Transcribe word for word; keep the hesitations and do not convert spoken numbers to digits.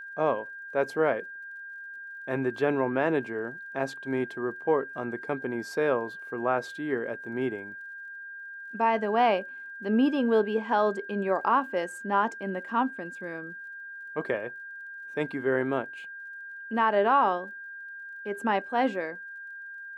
Oh, that's right. And the general manager asked me to report on the company's sales for last year at the meeting. By the way, the meeting will be held in your office, not in the conference room. Okay. Thank you very much. Not at all. It's my pleasure.